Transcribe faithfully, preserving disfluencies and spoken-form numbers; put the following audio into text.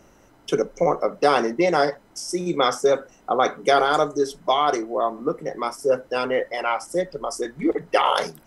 to the point of dying. And then I see myself, I like got out of this body where I'm looking at myself down there, and I said to myself, you're dying.